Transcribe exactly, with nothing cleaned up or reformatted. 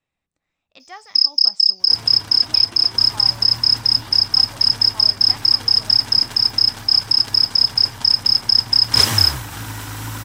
It doesn't help us to worry. We can't get any taller. Being a couple inches taller definitely would have